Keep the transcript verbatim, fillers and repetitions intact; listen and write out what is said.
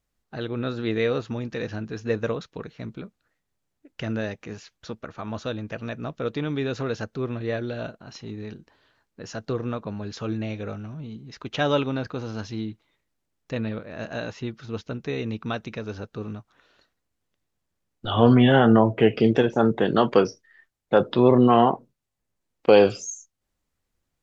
algunos videos muy interesantes de Dross, por ejemplo, que anda, que es súper famoso del internet, ¿no? Pero tiene un video sobre Saturno y habla así del, de Saturno como el sol negro, ¿no? Y he escuchado algunas cosas así, tene- a- así pues bastante enigmáticas de Saturno. No, mira, no, qué, qué interesante, ¿no? Pues Saturno, pues.